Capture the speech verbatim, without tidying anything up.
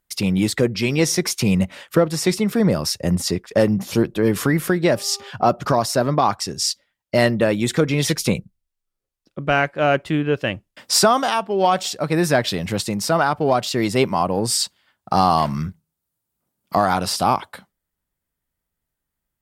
Use code genius sixteen for up to sixteen free meals and six and th- th- free free gifts up across seven boxes. And uh, use code genius sixteen. Back uh, to the thing. Some Apple Watch. Okay, this is actually interesting. Some Apple Watch Series eight models um, are out of stock.